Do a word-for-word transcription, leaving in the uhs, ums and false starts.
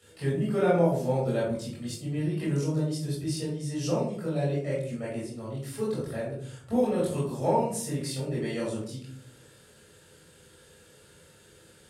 que Nicolas Morvan de la boutique Miss Numérique et le journaliste spécialisé Jean-Nicolas Léhec du magazine en ligne Phototrend pour notre grande sélection des meilleures optiques